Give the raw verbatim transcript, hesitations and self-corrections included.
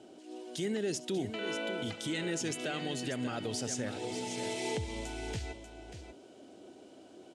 ¿Quién eres tú y quiénes estamos llamados a ser?